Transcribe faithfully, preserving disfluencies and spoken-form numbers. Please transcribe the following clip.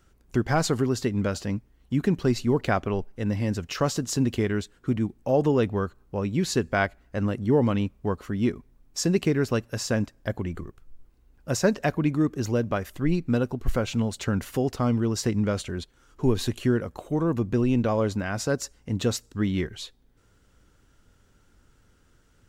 Through passive real estate investing, you can place your capital in the hands of trusted syndicators who do all the legwork while you sit back and let your money work for you. Syndicators like Ascent Equity Group. Ascent Equity Group is led by three medical professionals turned full-time real estate investors who have secured a quarter of a billion dollars in assets in just three years.